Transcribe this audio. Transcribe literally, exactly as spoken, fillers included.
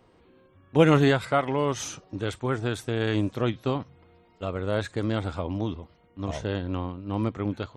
Buenos días, Carlos. Después de este introito, la verdad es que me has dejado mudo. No oh. sé, no, no me preguntes